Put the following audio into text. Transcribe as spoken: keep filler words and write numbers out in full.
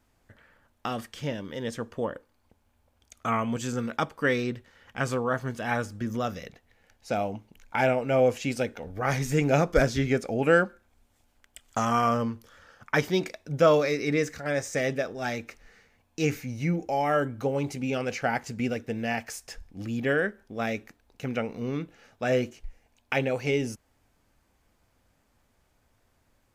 of Kim in its report, um, which is an upgrade as a reference as beloved. So I don't know if she's like rising up as she gets older. Um, I think though it, it is kind of said that like, if you are going to be on the track to be like the next leader, like Kim Jong-un, like I know his